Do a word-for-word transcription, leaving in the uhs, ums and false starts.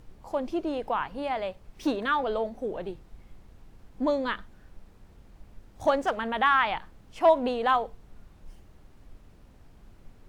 คนที่ดีกว่าเฮียเลยผีเน่ากับโลงผัวดิมึงอะพ้นจากมันมาได้อะโชคดีเล่า